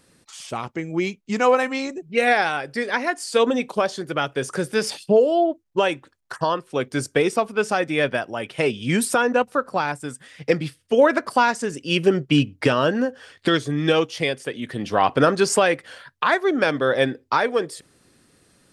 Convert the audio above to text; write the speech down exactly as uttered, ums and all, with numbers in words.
shopping week. You know what I mean? Yeah, dude, I had so many questions about this because this whole like conflict is based off of this idea that like, hey, you signed up for classes and before the classes even begun, there's no chance that you can drop. And I'm just like, I remember, and I went to